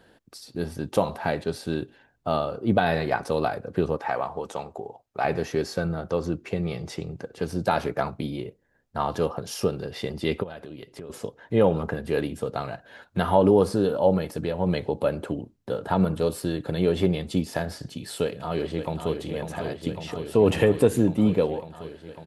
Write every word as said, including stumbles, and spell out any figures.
就是状态，就是呃，一般来讲亚洲来的，比如说台湾或中国来的学生呢，都是偏年轻的，就是大学刚毕业，然后就很顺的衔接过来读研究所，因为我们可能觉得理所当然。然后如果是欧美这边或美国本土的，他们就是可能有一些年纪三十几岁，然后有一些工作经验才来进修，所以我觉得这是第一个我